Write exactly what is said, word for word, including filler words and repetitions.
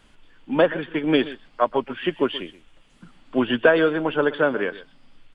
μέχρι στιγμής από τους είκοσι που ζητάει ο Δήμος Αλεξάνδρειας